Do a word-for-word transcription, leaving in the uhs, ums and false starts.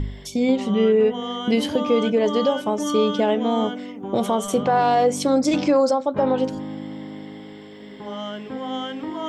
de, de trucs dégueulasses dedans. Enfin, c'est carrément... Enfin, c'est pas... Si on dit qu'aux enfants de pas manger trop...